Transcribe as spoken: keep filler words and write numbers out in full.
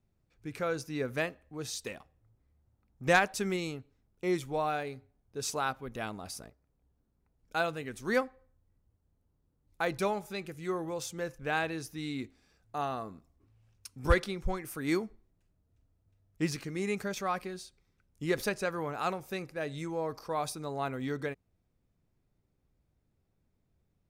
because the event was stale. That to me is why the slap went down last night. I don't think it's real. I don't think if you were Will Smith, that is the um, breaking point for you. He's a comedian, Chris Rock is. He upsets everyone. I don't think that you are crossing the line or you're going to